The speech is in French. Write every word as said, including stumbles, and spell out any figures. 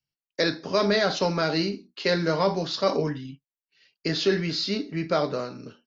Elle promet à son mari qu'elle le remboursera au lit, et celui-ci lui pardonne.